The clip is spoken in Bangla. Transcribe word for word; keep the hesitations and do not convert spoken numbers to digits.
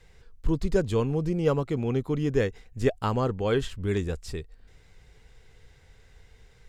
প্রতিটা জন্মদিনই আমাকে মনে করিয়ে দেয় যে আমার বয়স বেড়ে যাচ্ছে।